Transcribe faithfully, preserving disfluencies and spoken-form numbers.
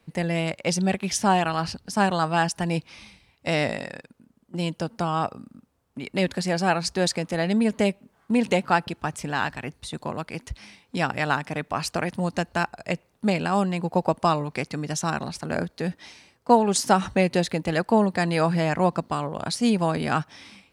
esimerkiksi sairaalan väestä, niin, niin tota, ne, jotka siellä sairaalassa työskentelee, niin miltei, miltei kaikki paitsi lääkärit, psykologit ja, ja lääkäripastorit, mutta että, että meillä on niin kuin koko palveluketju, mitä sairaalasta löytyy. Koulussa meillä työskentelee koulukäynninohjaaja, ruokapalvelua, siivoojaa